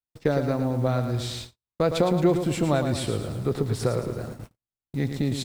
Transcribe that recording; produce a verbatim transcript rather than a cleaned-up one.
کردم و بعدش بچه هم جفتشون مریض شدن. دو تا پسر بودن، یکیش